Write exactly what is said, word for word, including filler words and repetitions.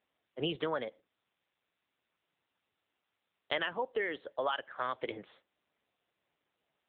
And he's doing it. And I hope there's a lot of confidence